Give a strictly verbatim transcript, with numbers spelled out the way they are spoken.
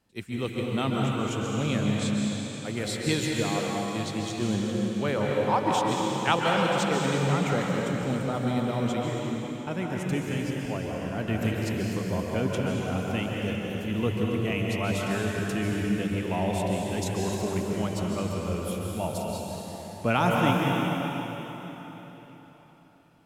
If you look at numbers versus wins, I guess his job is he's doing well. Obviously, Alabama just gave a new contract for two point five million dollars a year. I think there's two things at play here. I do think he's a good football coach, and I, I think that if you look at the games last year, the two that he lost, he, they scored forty points in both of those losses. But I think